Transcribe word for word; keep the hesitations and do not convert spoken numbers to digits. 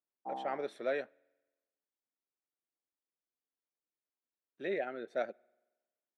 معرفش عمرو السولية. ليه يا عم ده سهل.